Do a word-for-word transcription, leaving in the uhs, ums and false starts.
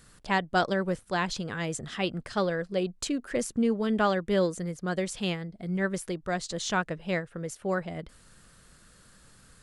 Tad Butler, with flashing eyes and heightened color, laid two crisp new one dollar bills in his mother's hand and nervously brushed a shock of hair from his forehead.